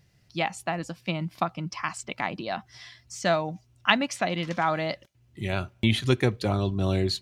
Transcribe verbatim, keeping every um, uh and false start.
yes, that is a fan-fucking-tastic idea. So I'm excited about it. Yeah. You should look up Donald Miller's